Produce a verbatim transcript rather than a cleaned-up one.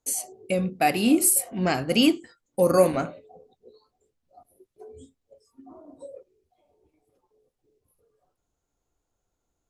en París, Madrid o Roma?